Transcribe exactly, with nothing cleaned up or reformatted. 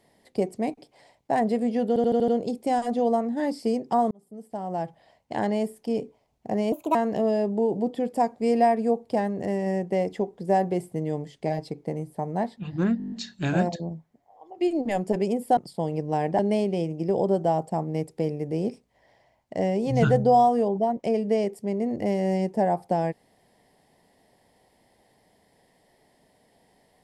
tüketmek bence vücudun ihtiyacı olan her şeyin almasını sağlar. Yani eski hani eskiden e, bu bu tür takviyeler yokken e, de çok güzel besleniyormuş gerçekten insanlar. Evet, E, evet. Ama bilmiyorum tabii insan son yıllarda neyle ilgili o da daha tam net belli değil. E, yine de doğal yoldan elde etmenin e, taraftarı.